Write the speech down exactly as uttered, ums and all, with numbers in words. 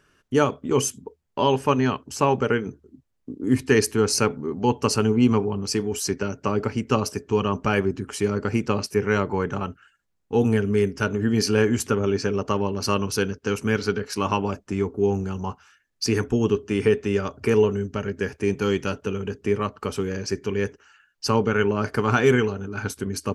Ja jos Alfan ja Sauberin yhteistyössä Bottas on jo viime vuonna sivussa sitä, että aika hitaasti tuodaan päivityksiä, aika hitaasti reagoidaan ongelmiin. Tämän hyvin ystävällisellä tavalla sanoi sen, että jos Mercedesillä havaittiin joku ongelma, siihen puututtiin heti ja kellon ympäri tehtiin töitä, että löydettiin ratkaisuja. Ja sitten oli, että Sauberilla on ehkä vähän erilainen lähestymistapa